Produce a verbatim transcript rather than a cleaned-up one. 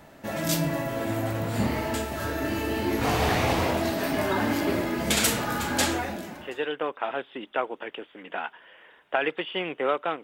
제재를 더 가할 수 있다고 밝혔습니다. 달리프싱 대화강